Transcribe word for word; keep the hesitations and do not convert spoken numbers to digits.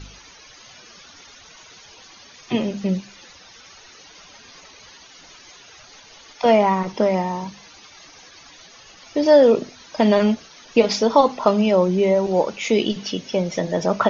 嗯嗯嗯，对啊对啊，就是可能有时候朋友约我去一起健身的时候，可